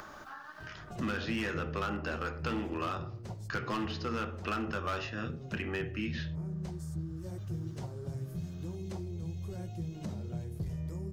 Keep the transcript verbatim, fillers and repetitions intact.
Masia de planta rectangular que consta de planta baixa, primer pis